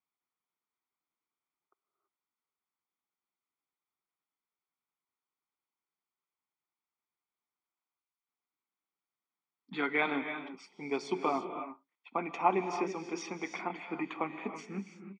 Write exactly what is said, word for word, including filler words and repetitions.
Ja, gerne. Das klingt ja super. Ich meine, Italien ist ja so ein bisschen bekannt für die tollen Pizzen.